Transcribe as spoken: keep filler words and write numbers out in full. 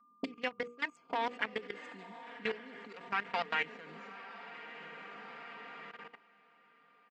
If your business falls under this scheme, you'll need to apply for a license.